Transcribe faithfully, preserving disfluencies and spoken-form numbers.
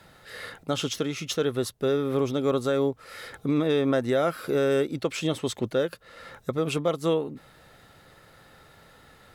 Nasze czterdzieści cztery wyspy w różnego rodzaju mediach i to przyniosło skutek. Ja powiem, że bardzo